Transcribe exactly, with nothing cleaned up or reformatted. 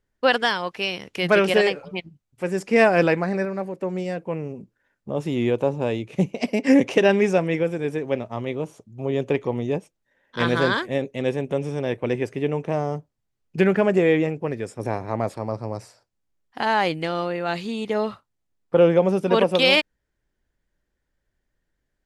¿Verdad? ¿O qué? Que, de Para que era la usted, imagen. pues es que ah, la imagen era una foto mía con unos idiotas ahí que, que eran mis amigos en ese, bueno, amigos, muy entre comillas, en ese, en, Ajá. en en ese entonces en el colegio. Es que yo nunca, yo nunca me llevé bien con ellos, o sea, jamás, jamás, jamás. Ay, no, me imagino. Pero digamos, ¿a usted le ¿Por pasó qué? algo?